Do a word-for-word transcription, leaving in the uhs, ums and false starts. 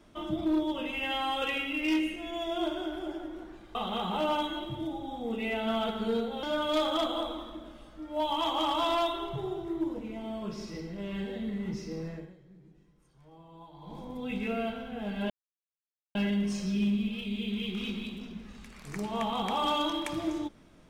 忘不